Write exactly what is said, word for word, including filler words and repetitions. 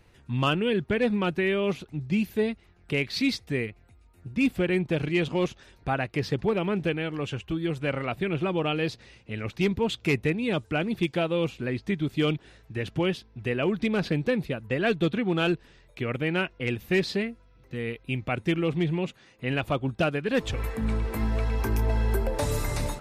Manuel Pérez Mateos dice que existe diferentes riesgos para que se pueda mantener los estudios de relaciones laborales en los tiempos que tenía planificados la institución después de la última sentencia del Alto Tribunal que ordena el cese de impartir los mismos en la Facultad de Derecho.